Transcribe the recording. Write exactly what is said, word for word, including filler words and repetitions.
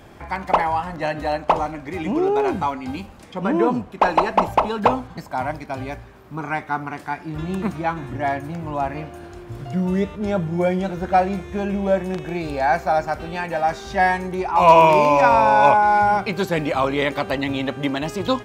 Kan kemewahan jalan-jalan ke luar negeri libur hmm. lebaran tahun ini. Coba hmm. dong kita lihat di spill dong. Sekarang kita lihat mereka-mereka ini yang berani ngeluarin duitnya banyak sekali ke luar negeri ya. Salah satunya adalah Shandy Aulia. Oh, itu Shandy Aulia yang katanya nginep di mana sih tuh?